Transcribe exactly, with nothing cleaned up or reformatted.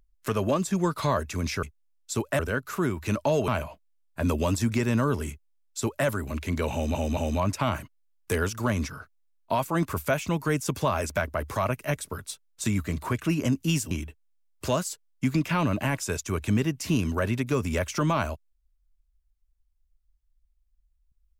For the ones who work hard to ensure so their crew can always smile, and the ones who get in early so everyone can go home, home, home on time. There's Grainger, offering professional-grade supplies backed by product experts so you can quickly and easily. Plus, you can count on access to a committed team ready to go the extra mile.